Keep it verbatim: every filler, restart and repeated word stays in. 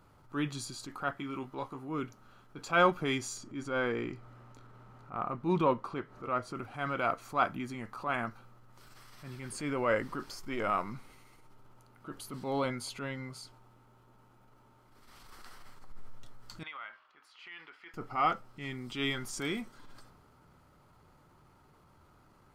bridge is just a crappy little block of wood. The tailpiece is a, uh, a bulldog clip that I sort of hammered out flat using a clamp. And you can see the way it grips the, um, grips the ball end strings. Anyway, it's tuned a fifth apart in G and C.